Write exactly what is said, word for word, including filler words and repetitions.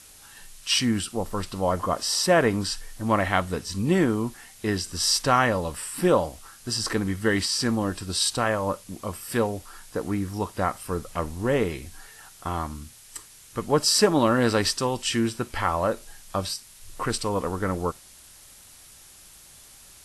choose, well, first of all, I've got settings, and what I have that's new is the style of fill. This is going to be very similar to the style of fill that we've looked at for array. Um, but what's similar is I still choose the palette of crystal that we're going to work